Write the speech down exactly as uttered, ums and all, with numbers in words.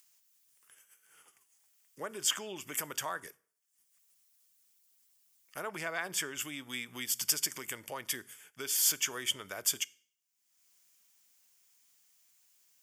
When did schools become a target? I know we have answers. We, we, we statistically can point to this situation and that situation.